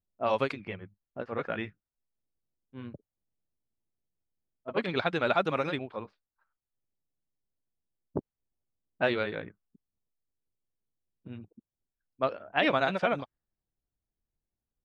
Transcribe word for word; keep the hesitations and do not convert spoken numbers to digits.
اه فايكنج جامد، أنا اتفرجت عليه. امم. فايكنج لحد ما لحد ما الراجل يموت خلاص. ايوه ايوه ايوه. امم. ما... ايوه، ما انا انا فعلا